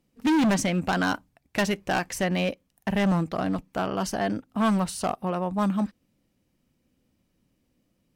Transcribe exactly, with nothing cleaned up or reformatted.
viimeisimpänä käsittääkseni remontoinut tällaisen Hangossa olevan vanhan